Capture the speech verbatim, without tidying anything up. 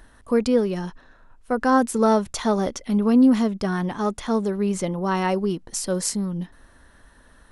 Cordelia, for God's love tell it, and when you have done, I'll tell the reason why I weep so soon.